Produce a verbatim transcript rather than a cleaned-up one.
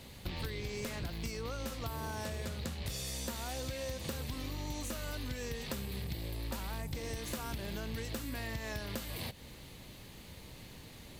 free and I feel alive. I live by rules unwritten. I guess I'm an unwritten man.